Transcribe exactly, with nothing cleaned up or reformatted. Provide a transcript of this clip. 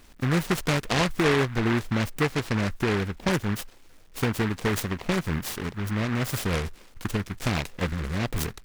In this respect, our theory of belief must differ from our theory of acquaintance, since in the case of acquaintance it was not necessary to take account of the opposite.